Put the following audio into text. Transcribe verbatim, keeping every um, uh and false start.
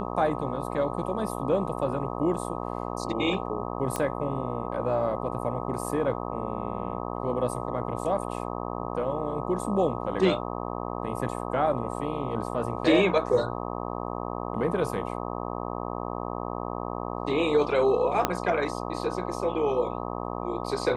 Python mesmo, que é o que eu tô mais estudando, tô fazendo curso. Sim. O curso é, com, é da plataforma Coursera, com colaboração com a Microsoft. Então é um curso bom, tá ligado? Sim. Tem certificado no fim, eles fazem teste. Sim, bacana. É bem interessante. Sim, outra... Ah, mas cara, isso, isso essa questão do, do C C